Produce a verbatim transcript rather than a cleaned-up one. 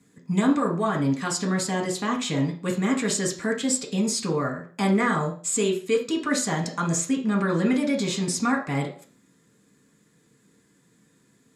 Number one in customer satisfaction with mattresses purchased in-store. And now, save fifty percent on the Sleep Number limited edition smart bed